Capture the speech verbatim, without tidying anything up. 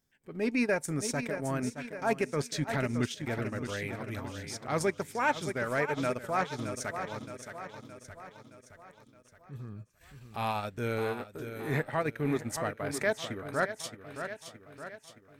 But maybe that's in the maybe second one. The second I get those two kind of mushed together in my brain, I'll be honest. I was like, the Flash is like there, the right? But no, the Flash is in the second one. Mm-hmm. Uh, the, uh, the Harley Quinn was inspired by a sketch. You were correct.